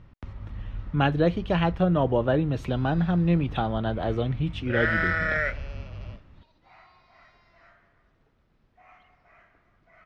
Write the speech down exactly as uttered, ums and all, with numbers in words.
مدرکی که حتی ناباوری مثل من هم نمیتواند از آن هیچ ایرادی بگیرد.